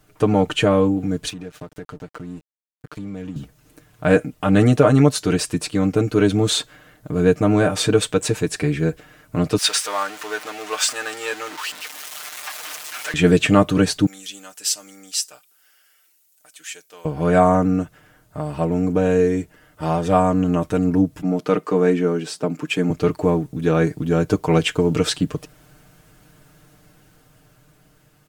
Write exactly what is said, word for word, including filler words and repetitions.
to Mokčau mi přijde fakt jako takový, takový milý. A, je, a není to ani moc turistický, on ten turismus ve Vietnamu je asi dost specifický, že ono to cestování po Vietnamu vlastně není jednoduchý. Takže většina turistů míří na ty samé místa. Ať už je to Hoi An, Halong Bay, Ha San, na ten loop motorkovej, že, jo, že si tam půjčej motorku a udělají udělaj to kolečko obrovský pot.